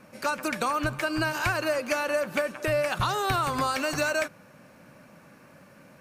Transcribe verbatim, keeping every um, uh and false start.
कत डॉन तन्ना अरे गरे फेटे हाँ मान जर